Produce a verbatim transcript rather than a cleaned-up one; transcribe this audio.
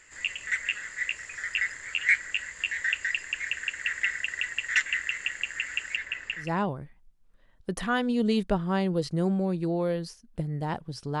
Zour. The time you leave behind was no more yours than that was left.